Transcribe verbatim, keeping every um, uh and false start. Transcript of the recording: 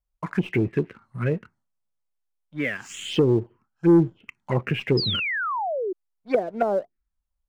orchestrated, right? Yeah. So who's orchestrating it? Yeah, no,